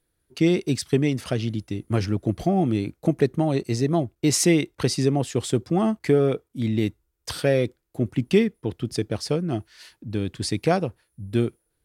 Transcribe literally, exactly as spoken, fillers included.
qu'est exprimer une fragilité. Moi, je le comprends, mais complètement aisément. Et c'est précisément sur ce point qu'il est très compliqué pour toutes ces personnes, de tous ces cadres, de